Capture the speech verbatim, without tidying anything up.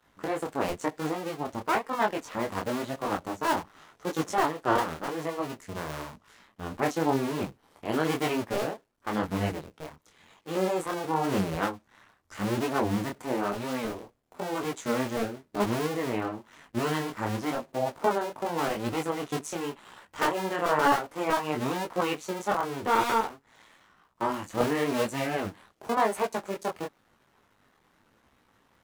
그래서 더 애착도 생기고 더 깔끔하게 잘 다듬으실 것 같아서 더 좋지 않을까라는 생각이 들어요. 팔칠공님이 에너지 드링크 하나 보내드릴게요. 일이삼구오님이요. 감기가 온 듯해요. 유유. 콧물이 줄줄 너무 힘드네요. 눈은 간지럽고 코는 콧물, 입에 소리 기침이 다 힘들어요. 태양의 눈, 코, 입 신청합니다. 아, 저는 요즘 코만 살짝 훌쩍해